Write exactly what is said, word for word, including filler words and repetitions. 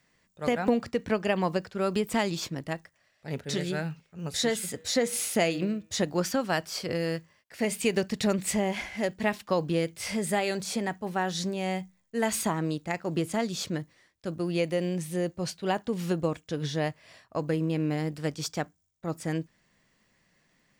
Program? te punkty programowe, które obiecaliśmy, tak? Panie premierze, Czyli przez, przez Sejm przegłosować y, kwestie dotyczące praw kobiet, zająć się na poważnie lasami, tak? Obiecaliśmy. To był jeden z postulatów wyborczych, że obejmiemy dwadzieścia procent